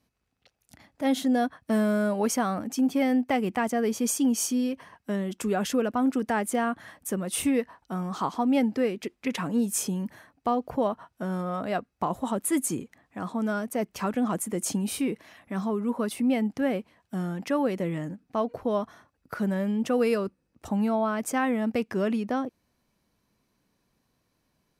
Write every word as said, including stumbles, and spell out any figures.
但是呢，嗯，我想今天带给大家的一些信息，嗯，主要是为了帮助大家怎么去，嗯，好好面对这这场疫情，包括，嗯，要保护好自己，然后呢，再调整好自己的情绪，然后如何去面对，嗯，周围的人，包括可能周围有朋友啊、家人被隔离的。